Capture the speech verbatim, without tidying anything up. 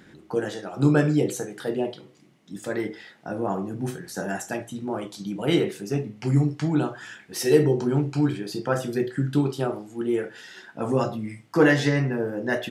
collagène. Alors nos mamies, elles savaient très bien qu'il fallait avoir une bouffe, elles savaient instinctivement équilibrée, elles faisaient du bouillon de poule, hein, le célèbre bouillon de poule. Je ne sais pas si vous êtes culto, tiens, vous voulez avoir du collagène naturel.